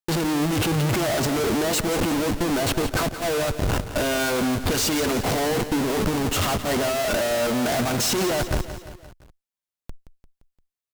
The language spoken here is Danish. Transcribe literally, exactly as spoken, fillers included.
Liga, altså Mads Møller bliver rundt på Mads Møller paprækker, øh, placerer nogle kort, bliver rundt på nogle træbrikker, øh, avancerer